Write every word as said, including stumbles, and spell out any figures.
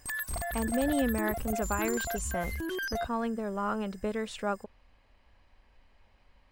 and many Americans of Irish descent, recalling their long and bitter struggle